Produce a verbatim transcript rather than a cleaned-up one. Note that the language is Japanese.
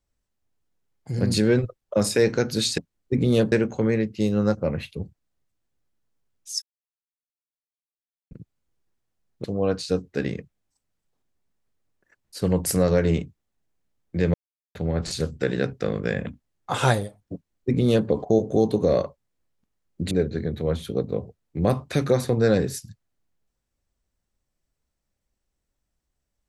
まあ、うん。自分の生活してる時にやってるコミュニティの中の人、友達だったり、そのつながりでまあ友達だったりだったので、はい。的にやっぱ高校とか、じゅう代の時の友達とかと全く遊んでないですね。